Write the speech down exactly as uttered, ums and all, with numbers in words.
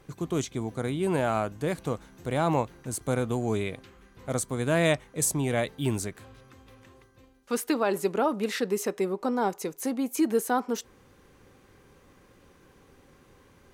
куточків України, а дехто прямо з передової, розповідає Есміра Інзик. Фестиваль зібрав більше десяти виконавців. Це бійці десантно